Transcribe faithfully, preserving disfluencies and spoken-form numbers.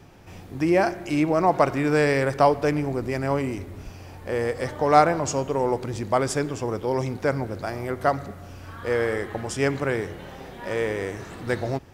día y bueno, a partir del estado técnico que tiene hoy eh, escolares, nosotros los principales centros, sobre todo los internos que están en el campo, eh, como siempre, eh, de conjunto.